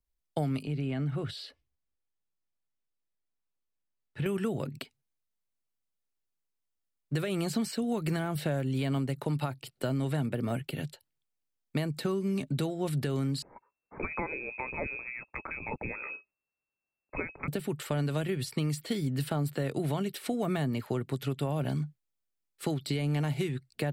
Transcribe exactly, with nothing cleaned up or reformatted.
Om Irene Huss. Prolog. Det var ingen som såg när han föll genom det kompakta novembermörkret. Med en tung, dov duns att det fortfarande var rusningstid fanns det ovanligt få människor på trottoaren. Fotgängarna hukade